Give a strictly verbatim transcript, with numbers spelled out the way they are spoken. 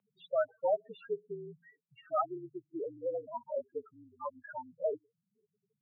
Ich war fortgeschritten. Ich frage mich, ob die Ernährung auch Auswirkungen haben kann.